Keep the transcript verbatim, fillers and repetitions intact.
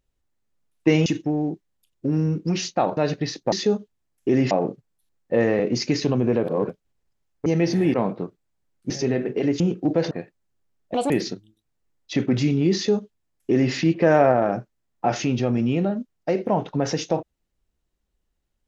tem, tipo, um, um stall. O personagem principal, ele fala, é, esqueci o nome dele agora. E é mesmo isso, pronto. Isso, ele, é, ele tem o personagem. É mesmo isso. Tipo, de início, ele fica afim de uma menina, aí pronto, começa a stalkear